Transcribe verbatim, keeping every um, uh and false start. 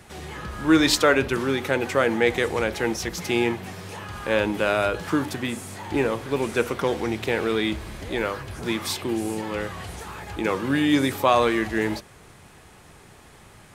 Really started to really kind of try and make it when I turned sixteen, and uh, proved to be, you know, a little difficult when you can't really, you know, leave school or, you know, really follow your dreams.